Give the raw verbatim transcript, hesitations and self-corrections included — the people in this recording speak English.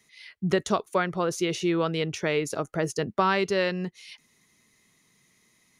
the top foreign policy issue on the in trays of President Biden.